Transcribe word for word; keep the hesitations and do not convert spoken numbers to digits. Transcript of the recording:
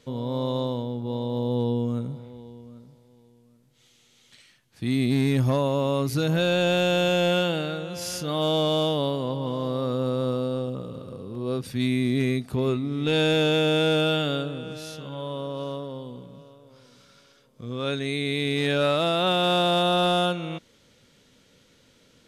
في هذه الساعة وفي كل ساعة وليا